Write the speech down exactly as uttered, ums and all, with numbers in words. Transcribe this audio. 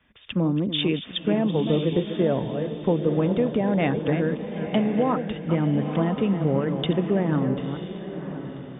Next moment, she had scrambled over the sill, pulled the window down after her, and walked down the slanting board to the ground.